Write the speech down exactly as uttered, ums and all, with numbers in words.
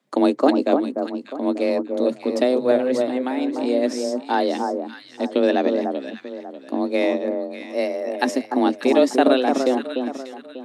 como icónica, muy icónica. Como que tú escucháis Where Is My Mind y es, ah, ya, el club de la pelea. Como que eh, haces como al tiro esa relación.